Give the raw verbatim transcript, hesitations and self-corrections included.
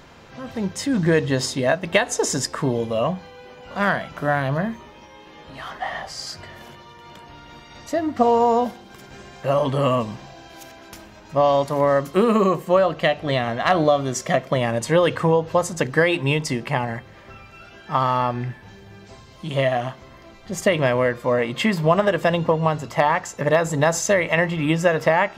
Nothing too good just yet. The Ghetsis is cool, though. Alright, Grimer. Yamask. Simple. Beldum. Voltorb. Ooh, foiled Kecleon. I love this Kecleon. It's really cool. Plus, it's a great Mewtwo counter. Um, yeah. Just take my word for it. You choose one of the defending Pokemon's attacks. If it has the necessary energy to use that attack,